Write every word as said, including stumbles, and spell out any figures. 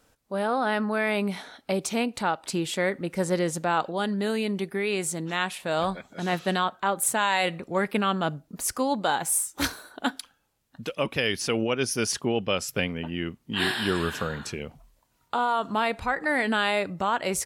Well, I'm wearing a tank top t-shirt because it is about one million degrees in Nashville, and I've been out- outside working on my school bus. Okay, so what is this school bus thing that you, you, you're referring to? Uh, my partner and I bought a